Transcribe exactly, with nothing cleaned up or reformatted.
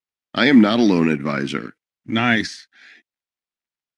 I am not a loan advisor. Nice.